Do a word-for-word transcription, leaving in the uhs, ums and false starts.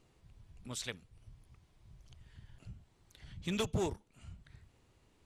Muslim. Hindupur